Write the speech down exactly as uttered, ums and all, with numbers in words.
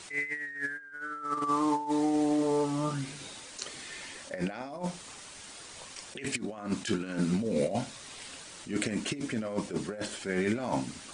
And now, if you want to learn more, you can keep, you know, the breath very long.